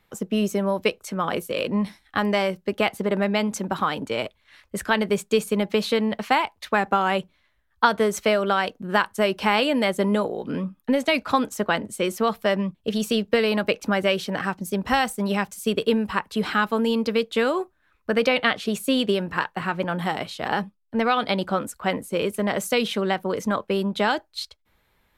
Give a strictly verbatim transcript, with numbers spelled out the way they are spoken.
abusing or victimising, and there gets a bit of momentum behind it, there's kind of this disinhibition effect whereby others feel like that's okay and there's a norm and there's no consequences. So often if you see bullying or victimisation that happens in person, you have to see the impact you have on the individual, but they don't actually see the impact they're having on Hershia, and there aren't any consequences, and at a social level it's not being judged.